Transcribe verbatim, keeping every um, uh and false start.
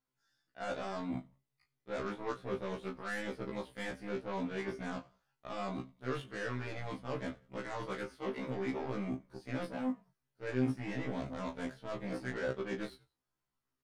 at um, that Resorts Hotel, which is brand new, it's like the most fancy hotel in Vegas now. Um, there was barely anyone smoking. Like, I was like, is smoking illegal in casinos now? So I didn't see anyone, I don't think, smoking a cigarette, but they just